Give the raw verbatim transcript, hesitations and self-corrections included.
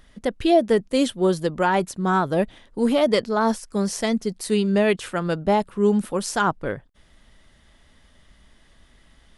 It appeared that this was the bride's mother, who had at last consented to emerge from a back room for supper.